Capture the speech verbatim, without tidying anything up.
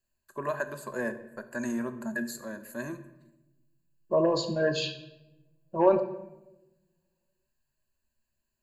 كل واحد له سؤال فالتاني يرد عليه بسؤال، فاهم؟ خلاص ماشي. هو انت